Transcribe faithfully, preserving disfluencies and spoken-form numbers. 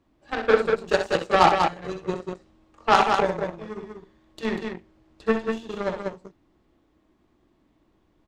kind of person just as rock with, with, with classroom, do, do, do, traditional